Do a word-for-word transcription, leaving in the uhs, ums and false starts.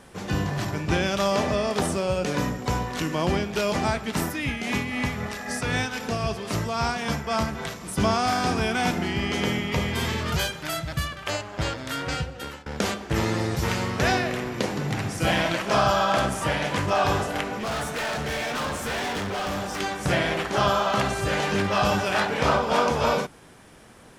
And then all of a sudden, through my window I could see Santa Claus was flying by and smiling at me. Hey! Santa Claus, Santa Claus, must have been on Santa Claus. Santa Claus, Santa Claus, happy oh oh oh.